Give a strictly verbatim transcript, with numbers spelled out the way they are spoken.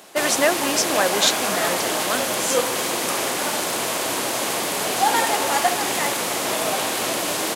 There is no reason why we should be married at once.